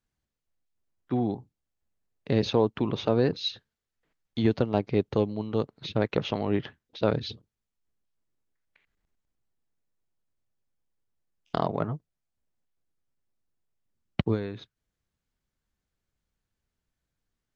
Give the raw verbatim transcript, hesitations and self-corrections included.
Tú, eso tú lo sabes, y otra en la que todo el mundo sabe que vas a morir, ¿sabes? Ah, bueno, pues